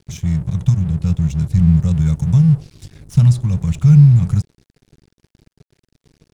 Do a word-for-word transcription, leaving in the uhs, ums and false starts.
și actorul de teatru și de film Radu Iacoban. S-a născut la Pașcani, a crescut